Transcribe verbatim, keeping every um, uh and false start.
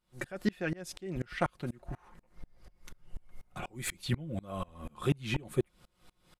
Gratiféria, est-ce qu'il y a une charte du coup? Alors oui, effectivement, on a rédigé en fait